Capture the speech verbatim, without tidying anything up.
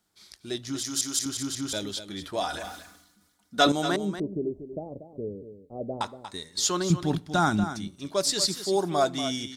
le giustizie allo spirituale. Dal momento che le carte adatte sono importanti in qualsiasi forma di